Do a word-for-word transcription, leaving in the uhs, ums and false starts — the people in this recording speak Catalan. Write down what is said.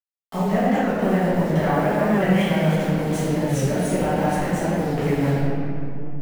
El deute que podem contraure no mereix la nostra consideració si la tasca s'ha complida.